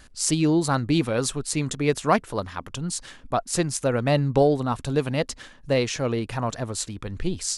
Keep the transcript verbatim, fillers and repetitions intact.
Seals and beavers would seem to be its rightful inhabitants, but since there are men bold enough to live in it, they surely cannot ever sleep in peace.